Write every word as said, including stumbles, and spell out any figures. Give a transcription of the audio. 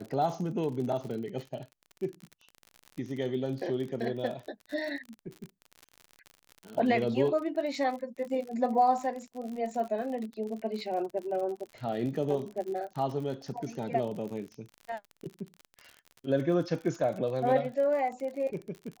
Class में तो बिंदास रहने का था। किसी का भी लंच चोरी कर लेना। और मेरा लड़कियों को दोस्त भी परेशान करते थे, मतलब बहुत सारे स्कूल में ऐसा होता है ना, लड़कियों को परेशान करना, उनको हाँ इनका तो तंग करना। खास में छत्तीस का आंकड़ा होता था इनसे। लड़के तो छत्तीस का आंकड़ा था और मेरा। ये तो ऐसे थे